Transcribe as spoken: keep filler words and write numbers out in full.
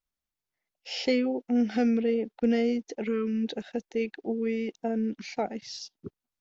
Lliw yng Nghymru gwneud rownd ychydig wy yn llais.